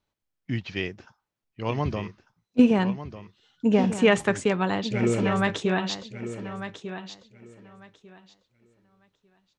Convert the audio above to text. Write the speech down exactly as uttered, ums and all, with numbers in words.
Ügyvéd. Jól mondom? Igen. Jól mondom? Igen. Igen. Sziasztok, szia Balázs. Köszönöm a meghívást. Köszönöm a meghívást. Köszönöm a meghívást.